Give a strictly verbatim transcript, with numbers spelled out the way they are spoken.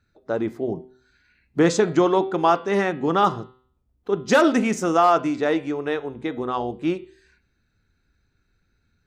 تعریفون، بے شک جو لوگ کماتے ہیں گناہ تو جلد ہی سزا دی جائے گی انہیں ان کے گناہوں کی